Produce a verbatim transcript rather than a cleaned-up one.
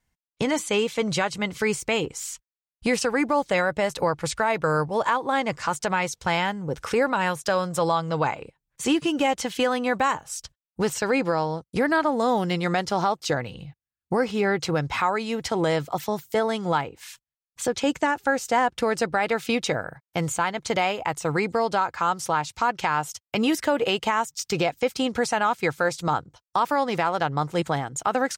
in a safe and judgment-free space. Your Cerebral therapist or prescriber will outline a customized plan with clear milestones along the way, so you can get to feeling your best. With Cerebral, you're not alone in your mental health journey. We're here to empower you to live a fulfilling life. So take that first step towards a brighter future and sign up today at Cerebral.com slash podcast and use code ACAST to get fifteen percent off your first month. Offer only valid on monthly plans. Other exclusions